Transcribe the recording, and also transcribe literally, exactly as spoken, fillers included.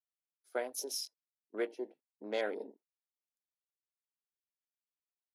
Francis Richard Marion.